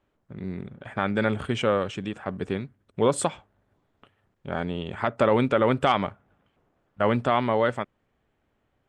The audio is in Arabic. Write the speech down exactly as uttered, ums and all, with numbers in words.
إن احنا عندنا الخيشة شديد حبتين، وده الصح. يعني حتى لو انت لو انت اعمى، لو انت اعمى واقف